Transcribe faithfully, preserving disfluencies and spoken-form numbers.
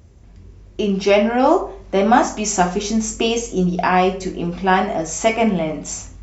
In general, there must be sufficient space in the eye to implant a second lens.